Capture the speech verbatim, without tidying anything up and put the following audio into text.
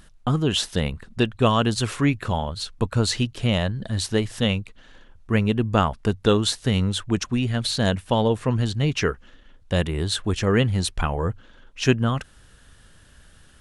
Others think that God is a free cause because He can, as they think, bring it about that those things which we have said follow from His nature, that is, which are in His power, should not